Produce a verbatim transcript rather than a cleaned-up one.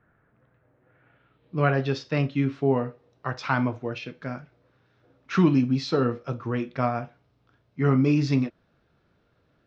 Lord, I just thank you for our time of worship, God. Truly, we serve a great God. You're amazing.